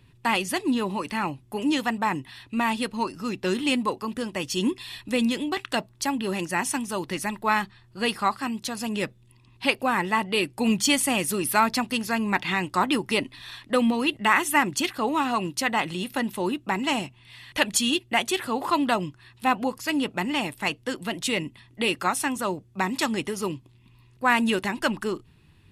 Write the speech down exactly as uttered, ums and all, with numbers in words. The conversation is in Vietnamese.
Tại rất nhiều hội thảo cũng như văn bản mà Hiệp hội gửi tới Liên Bộ Công Thương Tài chính về những bất cập trong điều hành giá xăng dầu thời gian qua gây khó khăn cho doanh nghiệp. Hệ quả là để cùng chia sẻ rủi ro trong kinh doanh mặt hàng có điều kiện, đầu mối đã giảm chiết khấu hoa hồng cho đại lý phân phối bán lẻ, thậm chí đã chiết khấu không đồng và buộc doanh nghiệp bán lẻ phải tự vận chuyển để có xăng dầu bán cho người tiêu dùng. Qua nhiều tháng cầm cự,